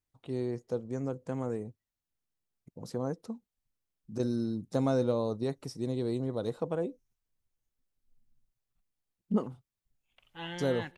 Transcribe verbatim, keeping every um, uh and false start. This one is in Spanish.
que estar viendo el tema de, ¿cómo se llama esto? Del tema de los días que se tiene que pedir mi pareja para ir. No, Ah, claro.